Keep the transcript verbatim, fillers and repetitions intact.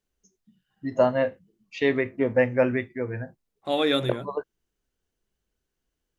Bir tane şey bekliyor, Bengal bekliyor beni. Hava yanıyor. Yanında da